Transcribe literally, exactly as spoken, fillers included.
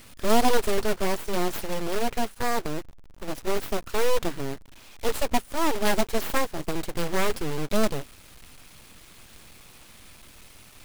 Greetings and gracias to the American father, who was once so kind to her, and she preferred rather to suffer than to be wanting and dirty.